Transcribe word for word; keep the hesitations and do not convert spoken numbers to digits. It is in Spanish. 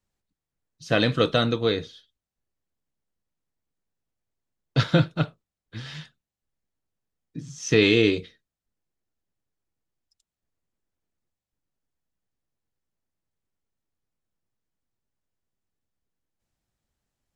Salen flotando, pues. Sí,